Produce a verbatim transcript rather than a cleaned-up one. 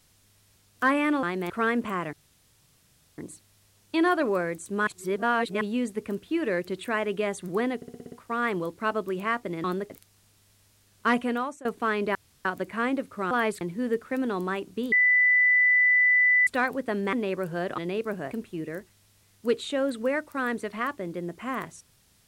I analyze crime patterns. In other words, my Zibaj use the computer to try to guess when a crime will probably happen on the. I can also find out the kind of crime and who the criminal might be. Start with a map neighborhood on a neighborhood computer, which shows where crimes have happened in the past.